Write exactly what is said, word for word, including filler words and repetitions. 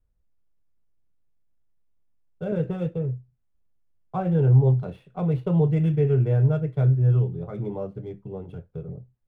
Evet, evet, evet. Aynen öyle, montaj. Ama işte modeli belirleyenler de kendileri oluyor. Hangi malzemeyi kullanacaklarını.